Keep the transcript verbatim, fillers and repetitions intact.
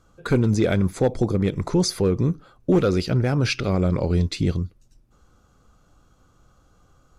können Sie einem vorprogrammierten Kurs folgen oder sich an Wärmestrahlern orientieren.